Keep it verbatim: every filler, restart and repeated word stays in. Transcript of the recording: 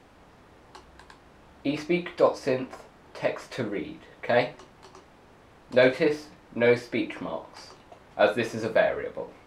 espeak.synth text to read, okay? Notice no speech marks, as this is a variable.